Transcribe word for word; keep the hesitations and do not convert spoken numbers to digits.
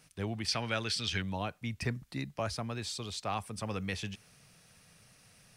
there will be some of our listeners who might be tempted by some of this sort of stuff and some of the message.